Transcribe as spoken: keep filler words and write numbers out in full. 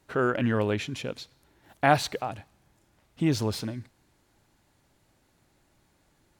occur in your relationships. Ask God. He is listening.